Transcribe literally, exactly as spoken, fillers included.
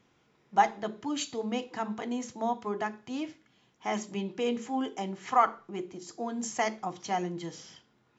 But the push to make companies more productive has been painful and fraught with its own set of challenges.